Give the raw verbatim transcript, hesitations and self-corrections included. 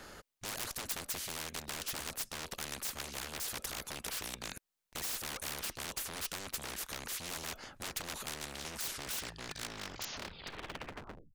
Der achtundzwanzigjährige Deutsche hat dort einen Zweijahresvertrag unterschrieben. S V R-Sportvorstand Wolfgang Fiala wollte noch einen Linksfuß